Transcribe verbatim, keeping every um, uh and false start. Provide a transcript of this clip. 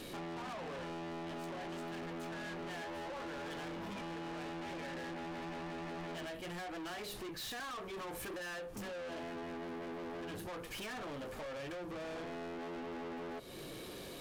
power. And so I just kind of turn that corner and I keep it right there. And I can have a nice big sound, you know, for that, uh, and it's more piano in the part, I know, but